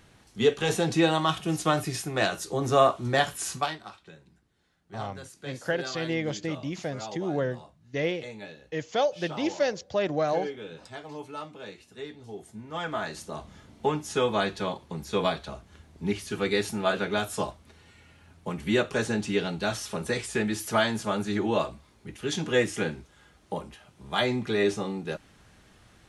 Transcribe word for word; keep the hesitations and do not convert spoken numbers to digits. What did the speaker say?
Wir präsentieren am achtundzwanzigsten März unser März Weihnachten. Um, and credit San Diego State defense too, where they, it felt the defense played well. Kögel, Herrenhof Lambrecht, Rebenhof, Neumeister und so weiter und so weiter. Nicht zu vergessen Walter Glatzer. Und wir präsentieren das von sechzehn bis zweiundzwanzig Uhr mit frischen Brezeln und Weingläsern der